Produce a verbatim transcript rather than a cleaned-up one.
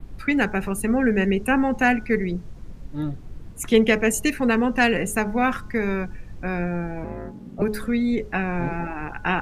Autrui n'a pas forcément le même état mental que lui. Mmh. Ce qui est une capacité fondamentale, savoir que, heu, autrui a a